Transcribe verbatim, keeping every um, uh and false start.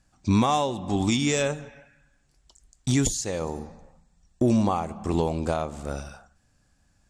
Mal bolia e o céu o mar prolongava.